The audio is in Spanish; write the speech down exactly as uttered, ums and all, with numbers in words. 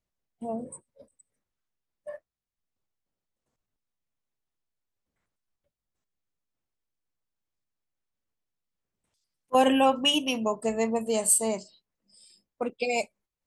Ujú. Por lo mínimo que debes de hacer, porque